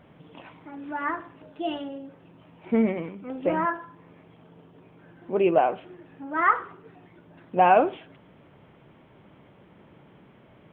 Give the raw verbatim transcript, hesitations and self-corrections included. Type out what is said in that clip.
I love games. I love... What do you love? Love. Love?